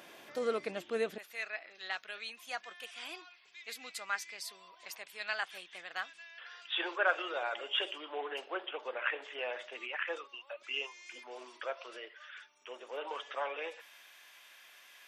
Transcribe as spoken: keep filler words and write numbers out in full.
todo lo que nos puede ofrecer la provincia, porque Jaén es mucho más que su excepcional aceite, ¿verdad? Sin lugar a duda, anoche tuvimos un encuentro con agencias de viaje donde también tuvimos un rato de donde poder mostrarles